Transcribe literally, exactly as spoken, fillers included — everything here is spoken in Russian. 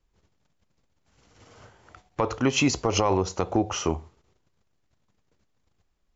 подключись пожалуйста к куксу